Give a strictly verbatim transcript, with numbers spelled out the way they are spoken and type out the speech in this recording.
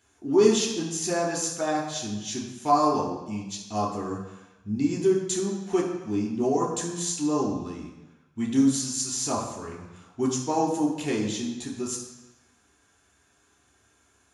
Wish and satisfaction should follow each other, neither too quickly nor too slowly reduces the suffering which both occasion to the